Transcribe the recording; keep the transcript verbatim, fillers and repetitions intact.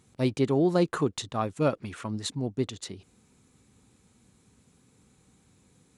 They did all they could to divert me from this morbidity.